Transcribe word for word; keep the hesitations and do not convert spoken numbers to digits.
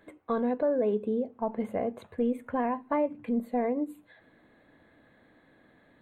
Honourable Lady opposite, please clarify the concerns.